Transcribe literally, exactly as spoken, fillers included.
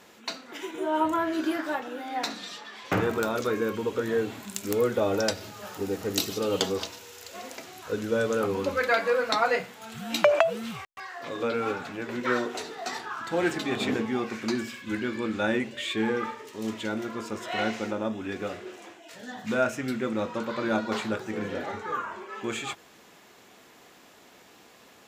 Video कर रहे हैं ये बरार भाई का अबू बकर ये रोल डाल है ये देखो जी कितना जबरदस्त अजवाइन वाला रोल अगर ये वीडियो थोड़ी सी भी अच्छी लगी हो तो प्लीज़ वीडियो को लाइक शेयर और चैनल को सब्सक्राइब करना ना भूलिएगा। मैं ऐसी वीडियो बनाता हूँ, पता नहीं आपको अच्छी लगती कि नहीं लगती। कोशिश